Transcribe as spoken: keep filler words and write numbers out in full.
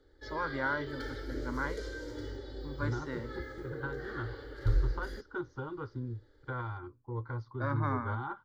Só a viagem, outras coisas a mais? Não vai nada ser. De verdade, não. Eu tô só descansando, assim, pra colocar as coisas uhum. no lugar.